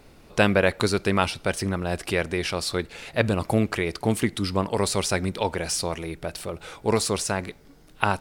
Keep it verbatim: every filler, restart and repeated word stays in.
emberek között egy másodpercig nem lehet kérdés az, hogy ebben a konkrét konfliktusban Oroszország mint agresszor lépett föl. Oroszország